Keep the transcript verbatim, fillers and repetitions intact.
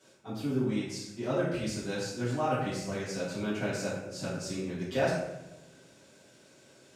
I'm through the weeds. The other piece of this, there's a lot of pieces, like I said, so I'm going to try to set, set the scene here. The guest